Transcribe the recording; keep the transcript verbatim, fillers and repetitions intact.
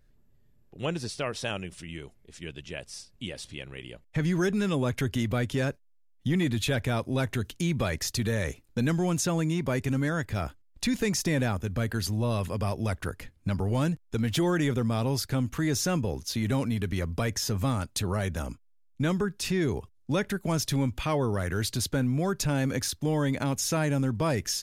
But when does it start sounding for you if you're the Jets? E S P N Radio. Have you ridden an electric e-bike yet? You need to check out Lectric E-Bikes today, the number one selling e-bike in America. Two things stand out that bikers love about Lectric. Number one, the majority of their models come pre-assembled, so you don't need to be a bike savant to ride them. Number two, Lectric wants to empower riders to spend more time exploring outside on their bikes.